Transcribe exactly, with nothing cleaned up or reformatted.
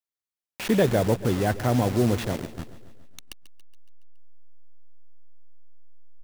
shida ga bakwai ya kama goma sha uku.